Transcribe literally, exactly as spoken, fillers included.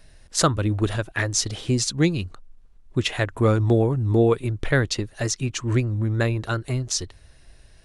somebody would have answered his ringing, which had grown more and more imperative as each ring remained unanswered.